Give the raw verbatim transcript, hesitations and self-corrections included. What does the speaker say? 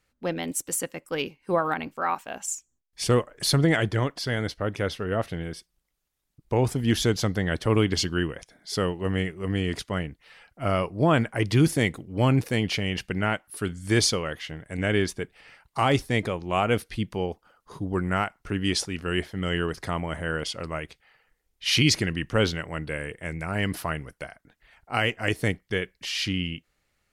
women specifically who are running for office. So something I don't say on this podcast very often is both of you said something I totally disagree with. So let me let me explain. Uh, one, I do think one thing changed, but not for this election, and that is that I think a lot of people who were not previously very familiar with Kamala Harris are like, she's going to be president one day, and I am fine with that. I, I think that she